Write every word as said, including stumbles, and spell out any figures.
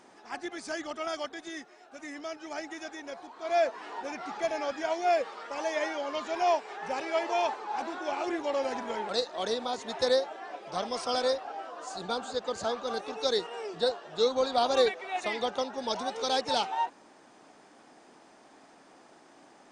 आज भी सही घटना घटी हिमांशु भाई की नेतृत्व में टिकेट न दिया हुए यही अनशन जारी रही बड़ लगी अढ़ाई मास भितर धर्मशाला हिमांशु शेखर साहू नेतृत्व में जो भली भाव में संगठन को मजबूत कराई